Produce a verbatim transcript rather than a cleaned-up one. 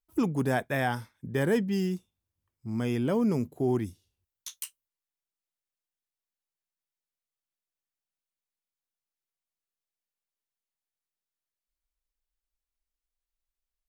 apple guda ɗaya da rabi mai launin kore.